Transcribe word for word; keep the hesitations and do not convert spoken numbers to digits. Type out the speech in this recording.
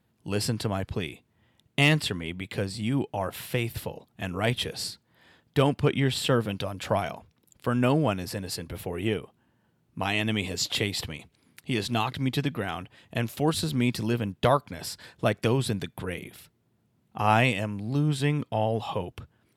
Listen to my plea. Answer me, because you are faithful and righteous. Don't put your servant on trial, for no one is innocent before you. My enemy has chased me. He has knocked me to the ground and forces me to live in darkness like those in the grave. I am losing all hope.